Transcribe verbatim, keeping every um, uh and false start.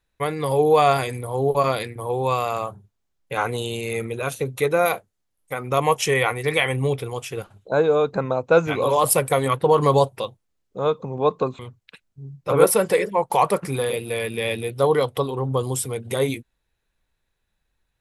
كمان ان هو ان هو ان هو يعني من الاخر كده، كان ده ماتش يعني رجع من الموت الماتش ده. ايوه كان معتزل يعني هو اصلا. اصلا كان يعتبر مبطل. اه كان مبطل. مم. طب طب اصلا انت ايه توقعاتك ل- ل- ل- لدوري ابطال اوروبا الموسم الجاي؟